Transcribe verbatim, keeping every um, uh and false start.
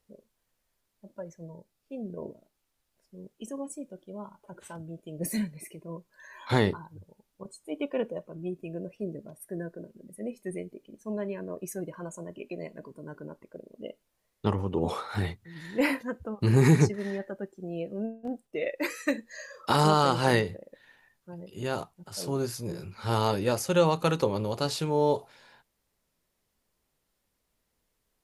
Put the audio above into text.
やっぱりその頻度が、その忙しい時はたくさんミーティングするんですけど、はい。あの、落ち着いてくるとやっぱミーティングの頻度が少なくなるんですよね、必然的に。そんなにあの、急いで話さなきゃいけないようなことなくなってくるので。なるほど。はい。で、あと、自分にやった時に、うんってああ、はい。はい。いや、やっぱり、そうですね。うん。はあ、いや、それはわかると思う。あの、私も、